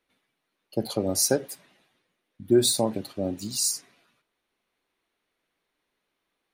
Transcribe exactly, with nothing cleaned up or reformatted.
quatre-vingt-sept deux cent quatre-vingt-dix.